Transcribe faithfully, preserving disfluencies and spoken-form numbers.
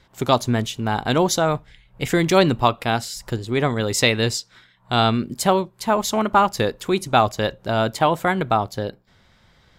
Forgot to mention that. And also, if you're enjoying the podcast, because we don't really say this, um, tell tell someone about it. Tweet about it. Uh, tell a friend about it.